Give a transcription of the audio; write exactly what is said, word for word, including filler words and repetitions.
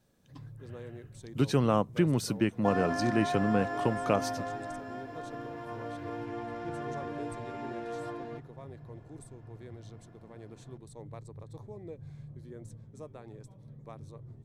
Ducem la primul subiect mare al zilei și anume Chromecast.